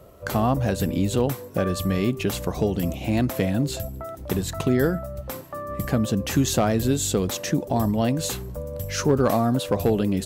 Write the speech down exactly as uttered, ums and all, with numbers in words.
Calm has an easel that is made just for holding hand fans. It is clear. It comes in two sizes, so it's two arm lengths. Shorter arms for holding a